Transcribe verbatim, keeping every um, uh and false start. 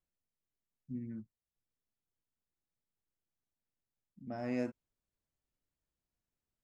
مم. ما هي